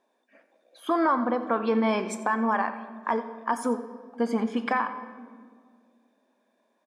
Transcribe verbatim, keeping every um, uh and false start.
Su nombre proviene del hispano árabe al-azú, que significa